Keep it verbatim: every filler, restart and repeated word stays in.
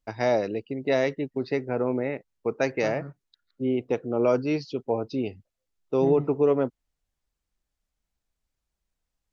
है, लेकिन क्या है कि कुछ एक घरों में होता क्या हाँ है हाँ। कि टेक्नोलॉजीज जो पहुंची है तो वो हम्म टुकड़ों में